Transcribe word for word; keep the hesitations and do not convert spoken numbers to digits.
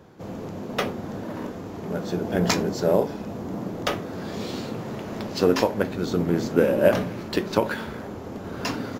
That's in the pendulum itself. So the clock mechanism is there, tick tock.